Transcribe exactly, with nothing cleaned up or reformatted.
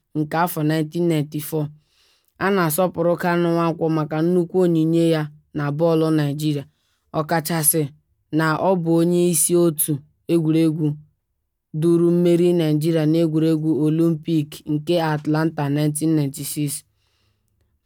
nke afọ nineteen ninety-four. A na-asọpụrụ Kanu Nwankwo maka nnukwu onyinye ya na bọọlụ Naịjirịa, ọkachasị na ọ bụ onye isi otu egwuregwu duru mmeri Naịjirịa n'egwuregwu Olympic nke Atlanta nineteen ninety-six.